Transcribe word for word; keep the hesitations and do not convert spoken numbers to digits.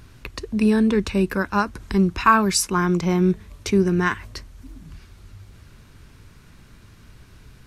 the Undertaker up and power slammed him to the mat.